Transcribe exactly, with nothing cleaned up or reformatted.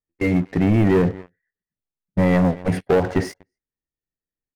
trilha, é um esporte assim,